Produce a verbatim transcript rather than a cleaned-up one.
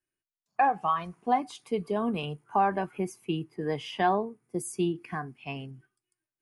Irvine pledged to donate part of his fee to the Shell the Sea campaign.